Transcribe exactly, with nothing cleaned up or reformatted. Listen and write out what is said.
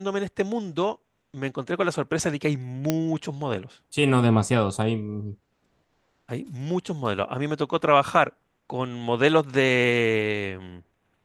en este mundo, me encontré con la sorpresa de que hay muchos modelos. Sí, no demasiados. Hay, mm, Hay muchos modelos. A mí me tocó trabajar con modelos de,